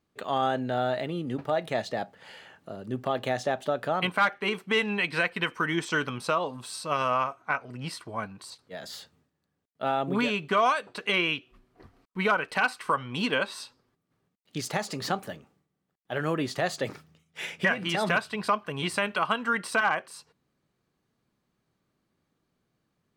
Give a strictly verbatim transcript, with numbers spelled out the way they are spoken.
on uh, any new podcast app. Uh, new podcast apps dot com. In fact, they've been executive producer themselves uh, at least once. Yes. Um, we we got, got a we got a test from Metis. He's testing something. I don't know what he's testing. He yeah, he's testing me. something. He sent one hundred sats.